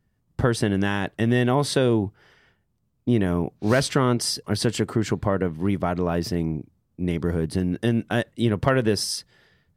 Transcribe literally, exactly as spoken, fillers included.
person in that. And then also, you know, restaurants are such a crucial part of revitalizing neighborhoods. And, and uh, you know, part of this